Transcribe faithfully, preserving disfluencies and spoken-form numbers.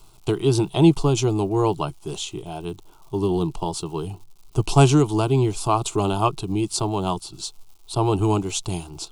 There isn't any pleasure in the world like this, she added, a little impulsively. The pleasure of letting your thoughts run out to meet someone else's, someone who understands.